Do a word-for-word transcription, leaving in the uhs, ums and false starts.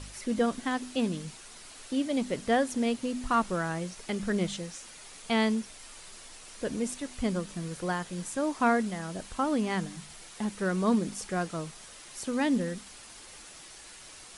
who don't have any, even if it does make me pauperized and pernicious, and—" But Mister Pendleton was laughing so hard now that Pollyanna, after a moment's struggle, surrendered.